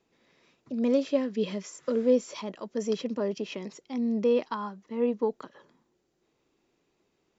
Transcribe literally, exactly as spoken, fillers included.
In Malaysia, we have s- always had opposition politicians, and they are very vocal.